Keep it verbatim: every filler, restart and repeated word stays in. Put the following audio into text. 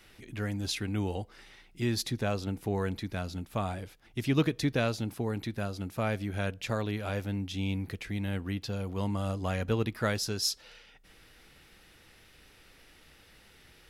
during this renewal is two thousand four and two thousand five. If you look at two thousand four and two thousand five, you had Charlie, Ivan, Jean, Katrina, Rita, Wilma, liability crisis.